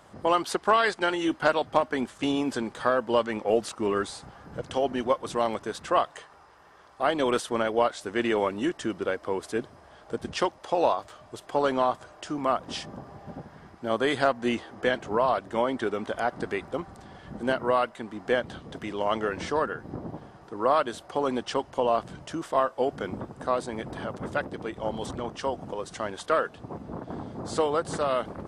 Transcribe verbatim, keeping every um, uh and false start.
Well, I'm surprised none of you pedal-pumping fiends and carb-loving old-schoolers have told me what was wrong with this truck. I noticed when I watched the video on YouTube that I posted that the choke pull-off was pulling off too much. Now they have the bent rod going to them to activate them, and that rod can be bent to be longer and shorter. The rod is pulling the choke pull-off too far open, causing it to have effectively almost no choke while it's trying to start. So let's uh,